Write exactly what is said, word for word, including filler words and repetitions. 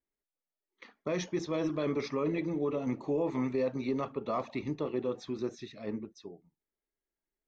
Beispielsweise beim Beschleunigen oder in Kurven werden je nach Bedarf die Hinterräder zusätzlich einbezogen.